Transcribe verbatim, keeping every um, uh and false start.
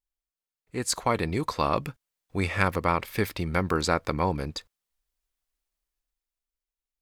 It's quite a new club. We have about fifty members at the moment.